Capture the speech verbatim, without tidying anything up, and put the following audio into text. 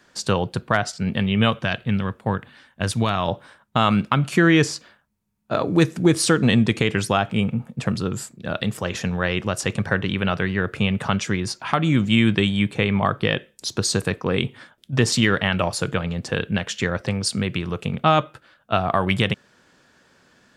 still depressed, and, and you note that in the report as well. Um, I'm curious, uh, with with certain indicators lacking in terms of uh, inflation rate, let's say compared to even other European countries, how do you view the U K market specifically this year and also going into next year? Are things maybe looking up? Uh, are we getting